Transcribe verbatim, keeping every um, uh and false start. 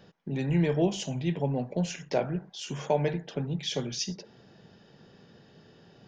Les numéros sont librement consultables sous forme électronique sur le site.